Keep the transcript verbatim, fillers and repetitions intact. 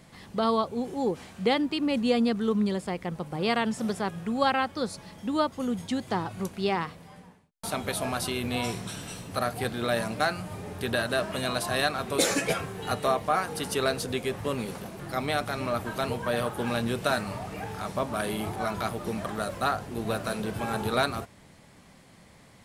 bahwa U U dan tim medianya belum menyelesaikan pembayaran sebesar dua ratus dua puluh juta rupiah. Sampai somasi ini terakhir dilayangkan, tidak ada penyelesaian atau atau apa cicilan sedikit pun gitu. Kami akan melakukan upaya hukum lanjutan, apa baik langkah hukum perdata, gugatan di pengadilan.